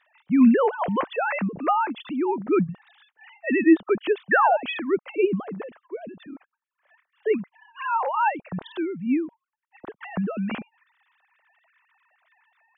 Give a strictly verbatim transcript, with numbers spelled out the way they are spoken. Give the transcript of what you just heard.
You know how much I am obliged to your goodness, and it is but just now I should repay my debt of gratitude. Think how I can serve you. Depend on me.